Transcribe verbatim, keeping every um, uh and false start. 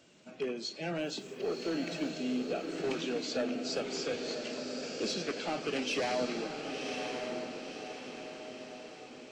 Is N R S four thirty-two D point four oh seven seven six. This is the confidentiality